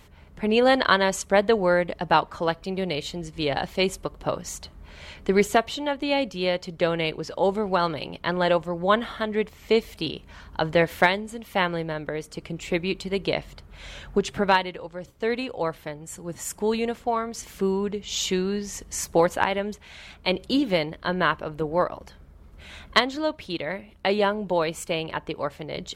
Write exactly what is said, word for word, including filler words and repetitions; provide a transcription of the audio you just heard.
Pernilla and Anna spread the word about collecting donations via a Facebook post. The reception of the idea to donate was overwhelming and led over one hundred fifty of their friends and family members to contribute to the gift, which provided over thirty orphans with school uniforms, food, shoes, sports items, and even a map of the world. Angelo Peter, a young boy staying at the orphanage,